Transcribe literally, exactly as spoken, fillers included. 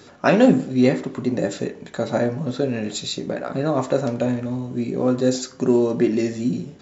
I know we have to put in the effort because I am also in a relationship but I know after some time you know we all just grow a bit lazy